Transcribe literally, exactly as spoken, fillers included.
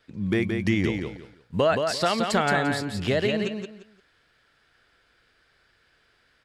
Big, Big deal. deal. But, but sometimes, sometimes getting... getting